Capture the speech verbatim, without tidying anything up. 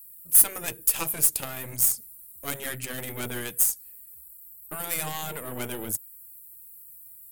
some of the toughest times on your journey, whether it's early on or whether it was